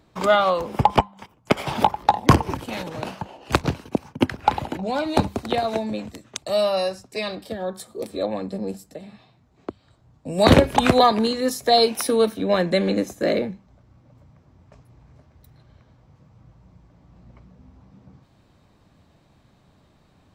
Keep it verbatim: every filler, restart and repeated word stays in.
Bro, the camera. One, if y'all want me to uh, stay on the camera. Two, if y'all want me to stay. One, if you want me to stay. Two, if you want them me to stay.